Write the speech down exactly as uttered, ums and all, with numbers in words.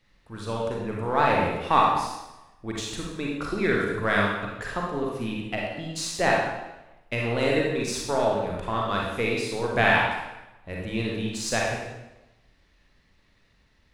resulted in a variety of hops, which took me clear of the ground a couple of feet at each step and landed me sprawling upon my face or back at the end of each second.